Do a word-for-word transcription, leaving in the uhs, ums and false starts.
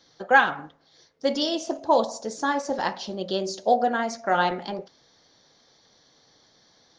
the ground. The D A supports decisive action against organized crime and